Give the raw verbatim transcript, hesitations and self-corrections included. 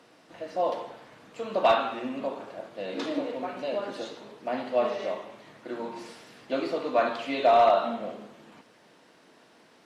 해서 좀 더 많이 느는 것 같아요. 네, 여기서 네, 보는데 많이, 그죠? 많이 도와주죠. 네. 그리고 여기서도 많이 기회가 음.